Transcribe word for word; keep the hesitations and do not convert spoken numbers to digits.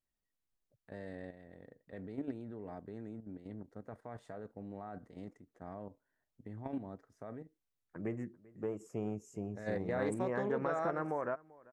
É, é bem lindo lá, bem lindo mesmo. Tanto a fachada como lá dentro e tal. Bem romântico, sabe? Bem, de- bem, sim, sim, É, sim. e aí Aí faltou ainda mais com a lugares. namorada.